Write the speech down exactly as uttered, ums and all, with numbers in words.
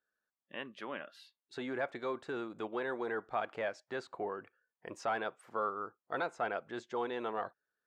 and join us. So you would have to go to the Winner Winner Podcast Discord and sign up for, or not sign up, just join in on our